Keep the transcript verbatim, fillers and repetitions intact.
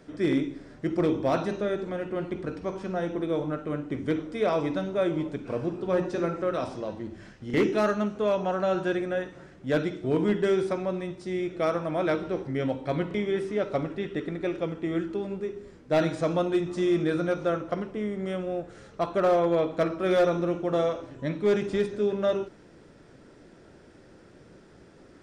వ్యక్తి ఇప్పుడు బాధ్యతాయుతమైనటువంటి ప్రతిపక్ష నాయకుడిగా ఉన్నటువంటి వ్యక్తి ఆ విధంగా ఇవి ప్రభుత్వ హత్యలు అంటాడు. అసలు అవి ఏ కారణంతో ఆ మరణాలు జరిగినాయి? అది కోవిడ్ సంబంధించి కారణమా, లేకపోతే మేము కమిటీ వేసి ఆ కమిటీ టెక్నికల్ కమిటీ వెళ్తూ ఉంది, దానికి సంబంధించి నిజ నిర్ధారణ కమిటీ మేము అక్కడ కలెక్టర్ గారు అందరూ కూడా ఎంక్వైరీ చేస్తూ ఉన్నారు.